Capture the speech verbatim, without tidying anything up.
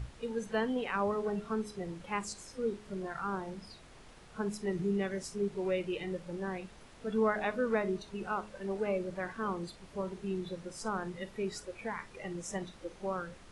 It was then the hour when huntsmen cast sleep from their eyes, huntsmen who never sleep away the end of the night, but who are ever ready to be up and away with their hounds before the beams of the sun efface the track and the scent of the quarry.